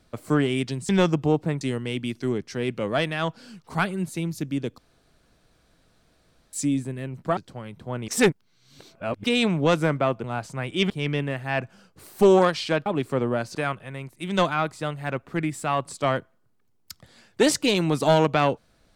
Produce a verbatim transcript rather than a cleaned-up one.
a free agency. You know, the bullpen or maybe through a trade, but right now, Crichton seems to be the season in twenty twenty. The game wasn't about them last night. Even came in and had four shut probably for the rest down innings. Even though Alex Young had a pretty solid start, this game was all about